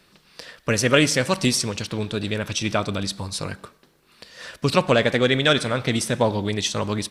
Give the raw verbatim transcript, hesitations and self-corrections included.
Poi sei bravissimo e fortissimo, a un certo punto ti viene facilitato dagli sponsor, ecco. Purtroppo le categorie minori sono anche viste poco, quindi ci sono pochi sponsor.